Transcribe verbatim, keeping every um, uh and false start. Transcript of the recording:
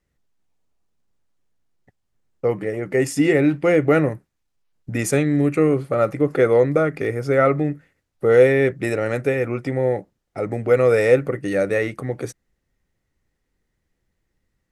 Ok, ok, sí, él pues bueno, dicen muchos fanáticos que Donda, que es ese álbum, fue literalmente el último álbum bueno de él, porque ya de ahí como que